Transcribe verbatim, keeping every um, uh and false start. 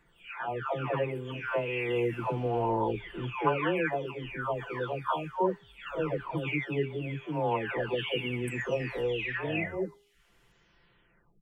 al centro del diciamo insieme dare continuità sulle calcate, poi come tutti benissimo che la piazza di, di fronte è